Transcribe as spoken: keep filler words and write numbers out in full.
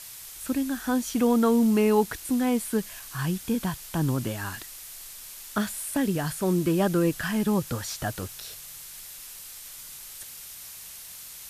それが半四郎の運命を覆す相手だったのである。あっさり遊んで宿へ帰ろうとした時、